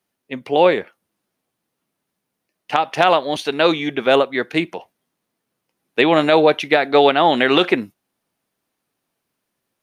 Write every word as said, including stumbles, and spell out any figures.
employer. Top talent wants to know you develop your people. They want to know what you got going on. They're looking